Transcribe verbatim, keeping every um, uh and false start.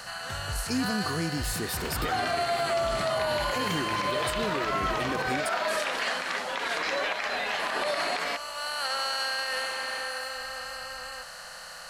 Even Grady's sisters get rewarded. Everyone gets rewarded in the pizza.